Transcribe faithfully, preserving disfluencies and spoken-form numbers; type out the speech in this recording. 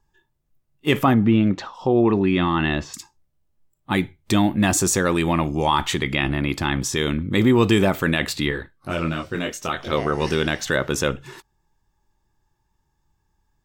If I'm being totally honest, I don't necessarily want to watch it again anytime soon. Maybe we'll do that for next year. I don't know. For next October, yeah. We'll do an extra episode.